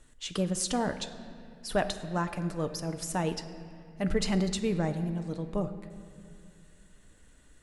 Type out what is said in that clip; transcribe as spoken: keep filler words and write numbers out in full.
She gave a start, swept the black envelopes out of sight, and pretended to be writing in a little book.